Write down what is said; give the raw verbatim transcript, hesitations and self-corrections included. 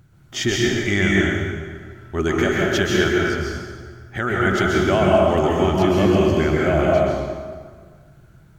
Chicken, where they kept the chickens. Harry mentioned the dogs more than once. He loves those damn dogs.